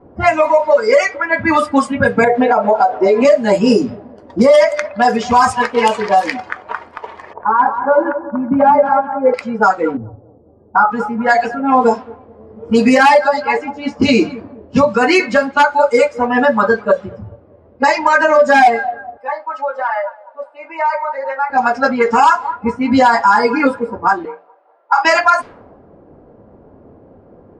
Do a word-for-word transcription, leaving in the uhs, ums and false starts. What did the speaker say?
लोगों को एक मिनट भी उस कुर्सी पे बैठने का मौका देंगे नहीं। ये मैं विश्वास करके यहाँ से जा रही हूँ। आजकल सीबीआई नाम की एक चीज आ गई है, आपने सीबीआई का सुना होगा। सीबीआई तो एक ऐसी चीज थी जो गरीब जनता को एक समय में मदद करती थी। कहीं मर्डर हो जाए, कहीं कुछ हो जाए तो सीबीआई को दे देना का मतलब ये था कि सीबीआई आएगी, उसको संभाल लेगी। अब मेरे पास